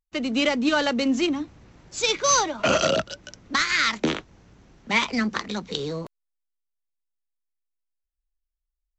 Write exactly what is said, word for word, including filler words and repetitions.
Di dire addio alla benzina? Sicuro! Bart! Beh, non parlo più.